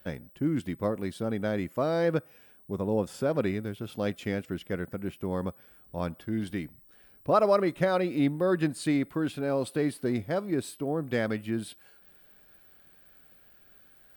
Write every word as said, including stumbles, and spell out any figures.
Tuesday, partly sunny, ninety-five with a low of seventy. There's a slight chance for a scattered thunderstorm on Tuesday. Potawatomi County emergency personnel states the heaviest storm damages